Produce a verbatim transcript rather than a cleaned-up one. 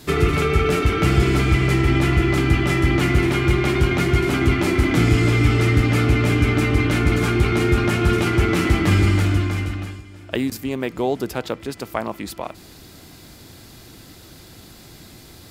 I use V M A Gold to touch up just a final few spots.